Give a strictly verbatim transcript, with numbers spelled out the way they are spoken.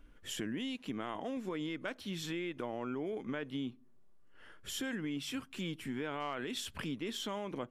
Celui qui m'a envoyé baptiser dans l'eau m'a dit : celui sur qui tu verras l'Esprit descendre